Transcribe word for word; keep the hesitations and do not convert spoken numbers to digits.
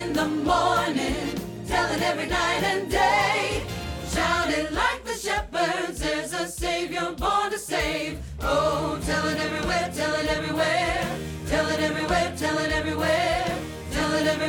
In the morning, telling every night and day, shouting like the shepherds, there's a Savior born to save. Oh, tell it everywhere, tell it everywhere, tell it everywhere, tell it everywhere, tell it everywhere.